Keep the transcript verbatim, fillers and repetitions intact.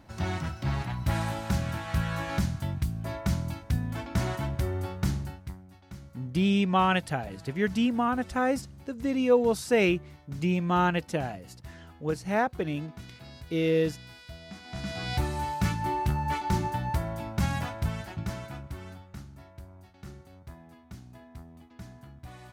Demonetized. If you're demonetized, the video will say demonetized. What's happening is